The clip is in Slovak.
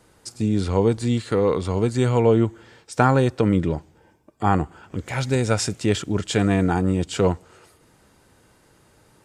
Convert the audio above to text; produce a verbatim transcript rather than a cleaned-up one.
z, hovedzích, z hovedzieho loju, stále je to mydlo. Áno, každé je zase tiež určené na niečo